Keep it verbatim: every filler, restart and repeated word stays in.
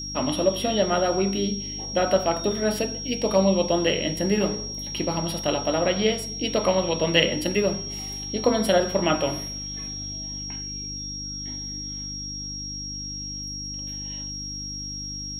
Vamos a la opción llamada W P Data Factory Reset y tocamos botón de encendido. Aquí bajamos hasta la palabra Yes y tocamos botón de encendido y comenzará el formato.